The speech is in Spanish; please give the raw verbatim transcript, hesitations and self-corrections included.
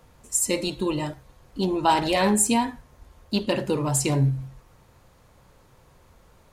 Se titula "Invariancia y perturbación".